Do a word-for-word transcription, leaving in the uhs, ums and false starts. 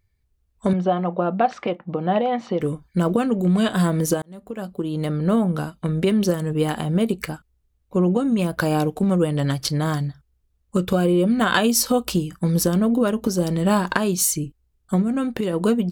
Omuzaano gwa basketball nari ensero nagwo ni gumwe aha mizaano ekurakuriine munonga omu by'emizaano bya Amerika kuruga omu myaka ya rukumi rwenda na kinaana. Otwariiremu na ice hockey, omuzaano ogu barikuzaanira aha ice hamwe n'omupiira gw'ebigyere